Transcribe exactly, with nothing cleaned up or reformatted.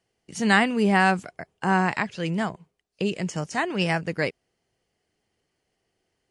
eight to nine, we have, uh, actually, no. eight until ten, we have the Great